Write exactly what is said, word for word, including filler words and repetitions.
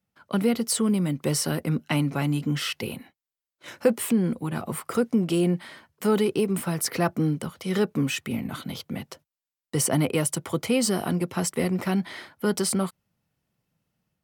und werde zunehmend besser im einbeinigen Stehen. Hüpfen oder auf Krücken gehen würde ebenfalls klappen, doch die Rippen spielen noch nicht mit. Bis eine erste Prothese angepasst werden kann, wird es noch